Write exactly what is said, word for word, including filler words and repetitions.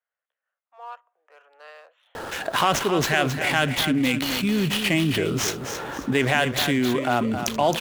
Hospitals have had to make huge changes. They've had to um, alter